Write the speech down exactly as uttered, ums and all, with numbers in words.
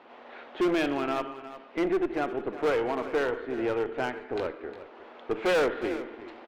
Two men went up into the temple to pray, one a Pharisee, the other a tax collector. The Pharisee